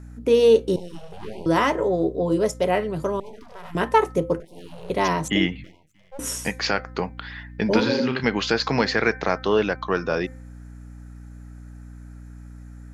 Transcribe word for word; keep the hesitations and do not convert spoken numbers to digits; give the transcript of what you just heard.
de eh, ayudar o, o iba a esperar el mejor momento para matarte, porque era así. Y exacto. Entonces lo que me gusta es como ese retrato de la crueldad y